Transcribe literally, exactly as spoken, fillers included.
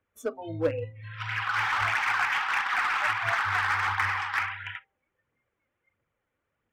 possible way.